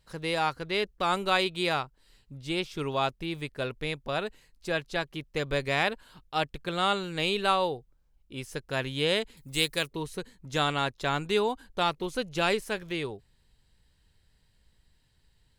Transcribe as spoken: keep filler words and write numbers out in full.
आखदे-आखदे तंग आई गेआ जे शुरुआती विकल्पें पर चर्चा कीते बगैर अटकलां नेईं लाओ, इस करियै जेकर तुस जाना चांह्‌दे ओ तां तुस जाई सकदे ओ।